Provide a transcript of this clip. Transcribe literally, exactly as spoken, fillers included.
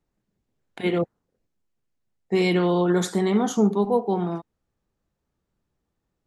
pero, pero los tenemos un poco como